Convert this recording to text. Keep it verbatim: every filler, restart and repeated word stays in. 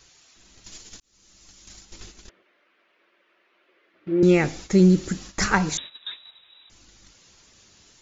Нет, ты не пытаешься.